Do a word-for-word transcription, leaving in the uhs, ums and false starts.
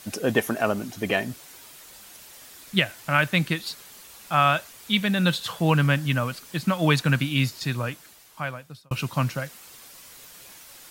a different element to the game. Yeah, and I think it's uh, even in a tournament, you know, it's it's not always going to be easy to like highlight the social contract.